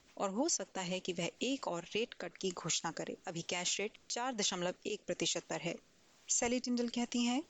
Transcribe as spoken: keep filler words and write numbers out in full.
और हो सकता है कि वह एक और रेट कट की घोषणा करे। अभी कैश रेट चार दशमलव एक प्रतिशत पर है। सैली टिंडल कहती हैं,